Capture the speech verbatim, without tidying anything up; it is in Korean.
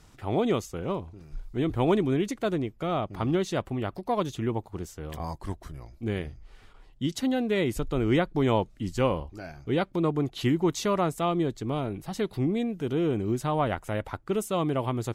병원이었어요. 음. 왜냐면 병원이 문을 일찍 닫으니까 음. 밤 열 시에 아프면 약국 가가지고 진료받고 그랬어요. 아, 그렇군요. 네. 이천 년대에 있었던 의학분업이죠. 네. 의학분업은 길고 치열한 싸움이었지만 사실 국민들은 의사와 약사의 밥그릇 싸움이라고 하면서